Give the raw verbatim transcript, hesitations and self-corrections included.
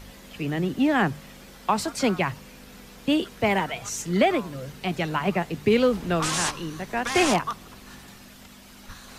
kvinderne i Iran. Og så tænkte jeg, det batter da slet ikke noget, at jeg liker et billede, når vi har en, der gør det her.